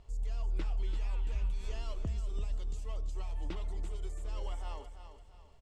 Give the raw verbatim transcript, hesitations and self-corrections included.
Scout knock me out, back me out. Diesel like a truck driver. Welcome to the sour house.